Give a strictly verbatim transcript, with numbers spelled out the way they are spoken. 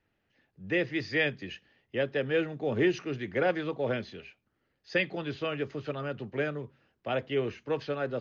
deficientes e até mesmo com riscos de graves ocorrências, sem condições de funcionamento pleno para que os profissionais da